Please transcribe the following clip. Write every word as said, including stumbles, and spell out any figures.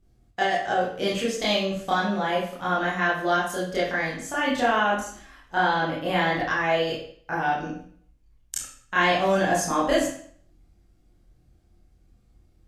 a, a interesting, fun life. Um, I have lots of different side jobs, um, and I um, I own a small business.